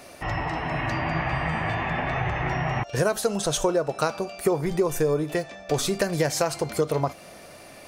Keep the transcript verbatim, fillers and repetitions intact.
Γράψτε μου στα σχόλια από κάτω ποιο βίντεο θεωρείτε πως ήταν για εσάς το πιο τρομακτικό.